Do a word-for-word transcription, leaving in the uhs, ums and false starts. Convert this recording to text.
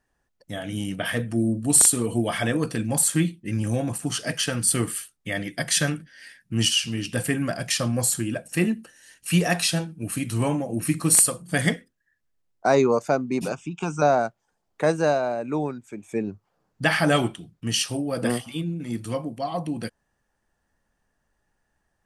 يعني بحبه. بص، هو حلاوة المصري ان هو ما فيهوش اكشن صرف، يعني الاكشن مش مش ده فيلم اكشن مصري، لا، فيلم فيه اكشن وفيه دراما وفيه قصة، فاهم؟ ايوه فاهم، بيبقى فيه كذا كذا لون في الفيلم. ده حلاوته، مش هو مم. داخلين يضربوا بعض